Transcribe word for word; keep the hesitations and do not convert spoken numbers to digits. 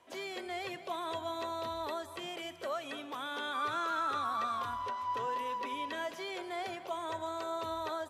जी नहीं पावा सिर तोई माँ तोरे बिना जी नहीं पावा